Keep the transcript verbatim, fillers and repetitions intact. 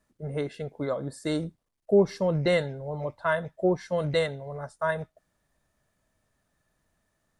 in Haitian Creole. You say cochon den one more time, cochon den one last time.